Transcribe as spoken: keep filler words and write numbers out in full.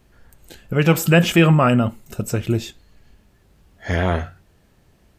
Aber ich glaube, Snatch wäre meiner, tatsächlich. Ja.